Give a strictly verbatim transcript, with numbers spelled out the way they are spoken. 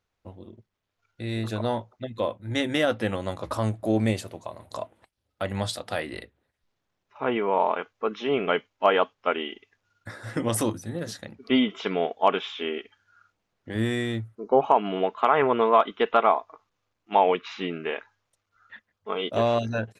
なるほど。えー、じゃあなんか、な、なんか、目、目当てのなんか観光名所とかなんかありました、タイで。タイはやっぱ寺院がいっぱいあったり、まあそうですよね、確かに。ビーチもあるし、ええ、ご飯もまあ辛いものがいけたら、まあ美味しいんで、まあいいでああ、な、す。